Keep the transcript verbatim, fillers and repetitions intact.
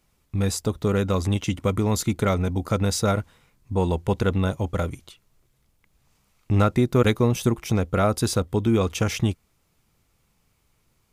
Mesto, ktoré dal zničiť babylonský kráľ Nebukadnesar, bolo potrebné opraviť. Na tieto rekonštrukčné práce sa podujal čašník